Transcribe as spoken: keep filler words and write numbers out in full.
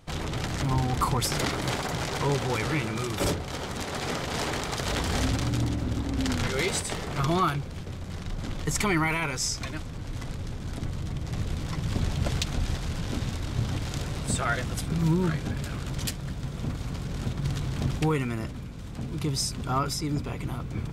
Oh, of course. Oh boy, we're gonna move. Go east? Oh, hold on. It's coming right at us. I know. Sorry, let's move right now. Wait a minute. Give us. Oh, Steven's backing up.